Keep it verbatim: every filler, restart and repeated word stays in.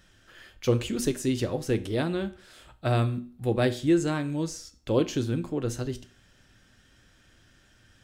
John Cusack sehe ich ja auch sehr gerne, ähm, wobei ich hier sagen muss, deutsche Synchro, das hatte ich